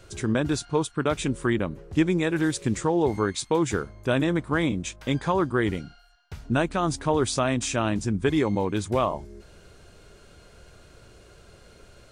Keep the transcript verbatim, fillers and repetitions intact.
Tremendous post-production freedom, giving editors control over exposure, dynamic range, and color grading. Nikon's color science shines in video mode as well.